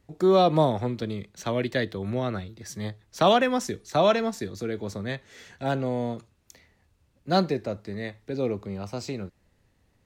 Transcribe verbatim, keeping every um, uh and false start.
僕はまあ本当に触りたいと思わないですね。触れますよ触れますよそれこそね、あのなんて言ったってねペドロ君優しいので